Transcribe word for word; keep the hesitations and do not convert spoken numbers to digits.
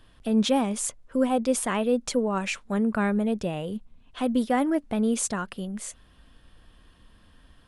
and Jess, who had decided to wash one garment a day, had begun with Benny's stockings.